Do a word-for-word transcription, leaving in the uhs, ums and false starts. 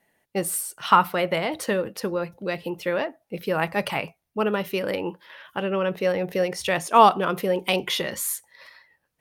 is halfway there to to work working through it. If you're like, "Okay, what am I feeling? I don't know what I'm feeling. I'm feeling stressed. Oh, no, I'm feeling anxious."